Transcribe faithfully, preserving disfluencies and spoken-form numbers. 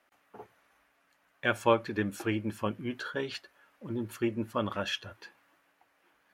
Er folgte dem Frieden von Utrecht und dem Frieden von Rastatt.